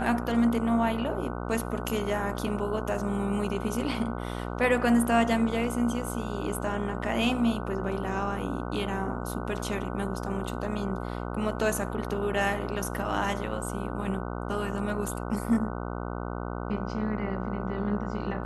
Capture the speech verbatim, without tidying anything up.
Actualmente no bailo, y pues porque ya aquí en Bogotá es muy, muy difícil, pero cuando estaba allá en Villavicencio sí estaba en una academia y pues bailaba y, y era súper chévere. Me gusta mucho también como toda esa cultura, los caballos y bueno, todo eso me gusta. Qué chévere, definitivamente sí. La